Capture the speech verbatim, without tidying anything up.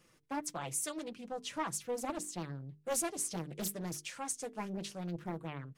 That's why so many people trust Rosetta Stone. Rosetta Stone is the most trusted language learning program.